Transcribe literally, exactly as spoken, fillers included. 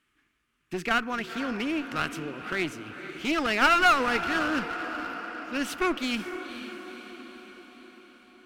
Does God want to heal me? That's a little crazy. Healing? I don't know, like, uh, it's spooky.